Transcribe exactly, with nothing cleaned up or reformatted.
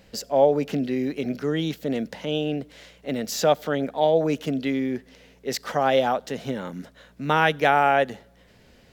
all we can do in grief and in pain and in suffering. All we can do is cry out to him. My God,